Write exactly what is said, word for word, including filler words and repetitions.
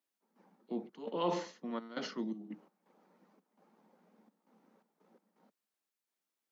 وبتقف وملهاش رجول.